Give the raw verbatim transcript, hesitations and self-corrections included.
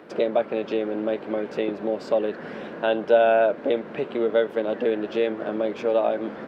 Getting back in the gym and making my routines more solid, and uh, being picky with everything I do in the gym, and make sure that I'm